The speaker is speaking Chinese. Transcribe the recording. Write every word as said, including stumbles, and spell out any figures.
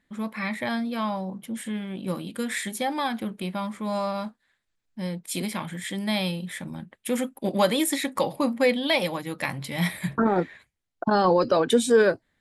说爬山要就是有一个时间吗？就是比方说，呃，几个小时之内什么？就是我我的意思是，狗会不会累？我就感觉，嗯呃，我懂，就是